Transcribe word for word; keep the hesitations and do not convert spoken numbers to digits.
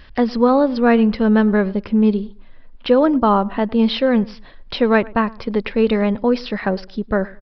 As well as writing to a member of the committee, Joe and Bob had the assurance to write back to the trader and oyster housekeeper.